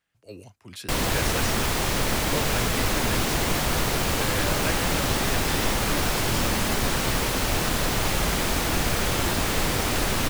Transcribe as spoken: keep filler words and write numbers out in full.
over politiet.